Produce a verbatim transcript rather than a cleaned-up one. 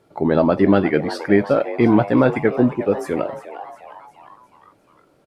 come la matematica discreta e matematica computazionale.